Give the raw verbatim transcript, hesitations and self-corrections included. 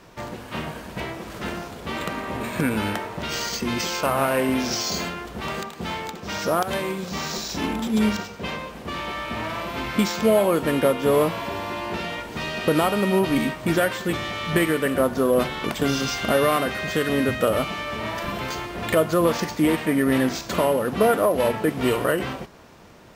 Hmm. See size. Size. He's, he's smaller than Godzilla. But not in the movie. He's actually bigger than Godzilla, which is ironic considering that the Godzilla sixty-eight figurine is taller. But oh well, big deal, right?